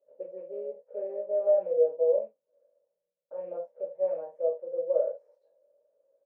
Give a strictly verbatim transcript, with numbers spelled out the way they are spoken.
The disease prove irremediable, I must prepare myself for the worst.